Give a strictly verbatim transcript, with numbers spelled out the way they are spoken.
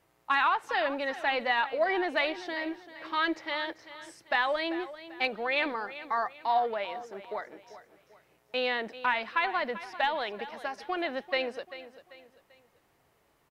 I also am going to say that organization, content, spelling, and grammar are always important. And I highlighted spelling because that's one of the things that